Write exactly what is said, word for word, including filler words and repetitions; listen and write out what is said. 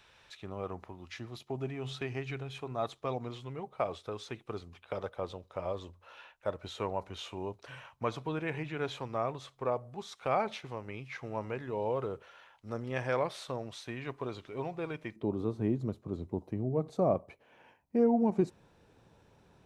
que não eram produtivos poderiam ser redirecionados, pelo menos no meu caso, tá? Eu sei que, por exemplo, que cada caso é um caso, cada pessoa é uma pessoa, mas eu poderia redirecioná-los para buscar ativamente uma melhora na minha relação. Seja, por exemplo, eu não deletei todas as redes, mas, por exemplo, eu tenho o WhatsApp. Eu, uma vez